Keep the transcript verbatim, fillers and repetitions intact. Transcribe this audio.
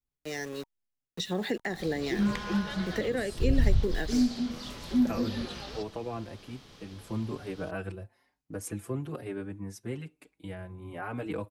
يعني مش هاروح الأغلى يعني، أنت إيه رأيك إيه اللي هيكون أغلى؟ هاقول لِك، هو طبعًا أكيد الفندق هيبقى أغلى، بس الفندق هيبقى بالنسبة لِك يعني عملي أك